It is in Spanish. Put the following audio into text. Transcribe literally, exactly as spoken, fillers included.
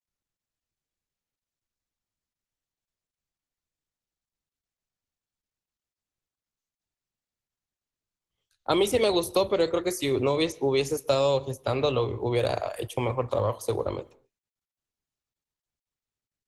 A mí sí me gustó, pero yo creo que si no hubiese, hubiese estado gestando, lo hubiera hecho un mejor trabajo seguramente.